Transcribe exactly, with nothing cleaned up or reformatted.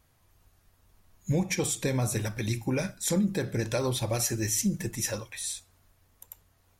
Muchos temas de la película son interpretados a base de sintetizadores.